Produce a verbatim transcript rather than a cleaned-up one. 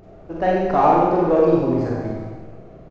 तो ताकि कार में तो ब्लॉगिंग हो नहीं सकती।